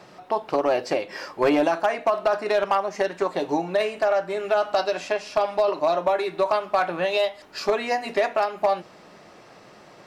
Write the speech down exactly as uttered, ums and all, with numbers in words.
তথ্য রয়েছে। ওই এলাকায় পদ্মা তীরের মানুষের চোখে ঘুম নেই। তারা দিনরাত তাদের শেষ সম্বল ঘরবাড়ি দোকানপাট ভেঙে সরিয়ে নিতে প্রাণপণ